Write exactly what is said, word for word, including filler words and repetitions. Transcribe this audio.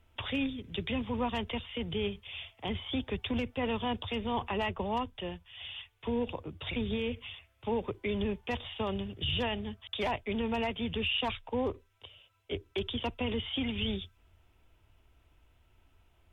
prie de bien vouloir intercéder, ainsi que tous les pèlerins présents à la grotte, pour prier pour une personne jeune qui a une maladie de Charcot et, et qui s'appelle Sylvie.